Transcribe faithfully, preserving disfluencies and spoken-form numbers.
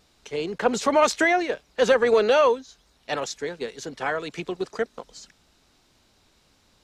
Kane comes from Australia, as everyone knows. And Australia is entirely peopled with criminals.